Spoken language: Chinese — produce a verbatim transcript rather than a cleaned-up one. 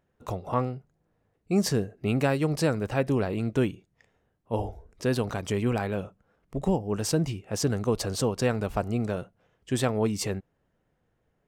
恐慌，因此你应该用这样的态度来应对。哦，这种感觉又来了，不过我的身体还是能够承受这样的反应的，就像我以前